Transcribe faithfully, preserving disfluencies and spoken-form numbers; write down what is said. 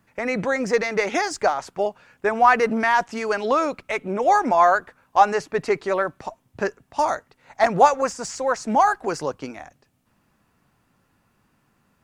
and he brings it into his gospel, then why did Matthew and Luke ignore Mark on this particular p- p- part? And what was the source Mark was looking at?